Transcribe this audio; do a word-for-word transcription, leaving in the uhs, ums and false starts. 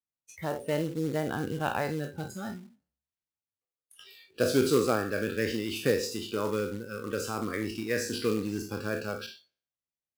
wenden denn an Ihre eigene Partei? Das wird so sein, damit rechne ich fest. Ich glaube, und das haben eigentlich die ersten Stunden dieses Parteitags